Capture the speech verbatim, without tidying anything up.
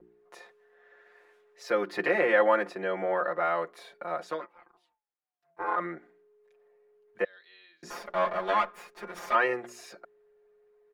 So today I wanted to know more about uh, solar panels. Um, there is a, a lot to the science